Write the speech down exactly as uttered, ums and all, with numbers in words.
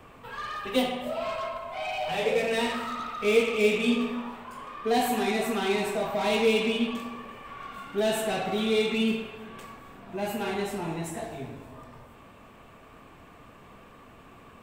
ठीक है, ऐड करना है eight A B plus minus minus का फाइव ए बी प्लस का three A B plus minus minus का ए बी।